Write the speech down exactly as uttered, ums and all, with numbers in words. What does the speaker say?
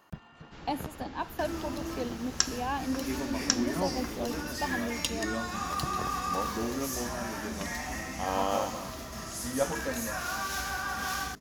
Es ist ein Abfallprodukt der Nuklearindustrie und muss auch als solches behandelt werden. 아, 이 약국 때문에.